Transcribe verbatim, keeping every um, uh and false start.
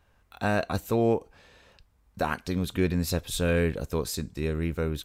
Uh, I thought the acting was good in this episode. I thought Cynthia Erivo was